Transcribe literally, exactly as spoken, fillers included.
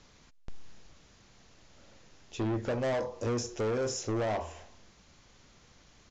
телеканал стс лав